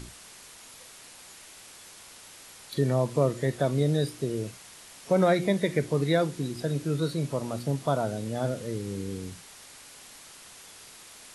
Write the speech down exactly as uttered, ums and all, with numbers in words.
Sino porque también, este, bueno, hay gente que podría utilizar incluso esa información para dañar eh,